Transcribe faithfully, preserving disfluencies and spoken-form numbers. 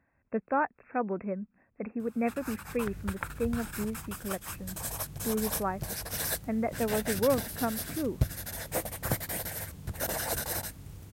The thought troubled him that he would never be free from the sting of these recollections through his life, and that there was a world to come too.